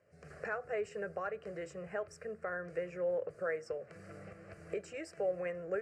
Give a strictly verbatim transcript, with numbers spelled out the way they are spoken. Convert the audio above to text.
Palpation of body condition helps confirm visual appraisal. It's useful when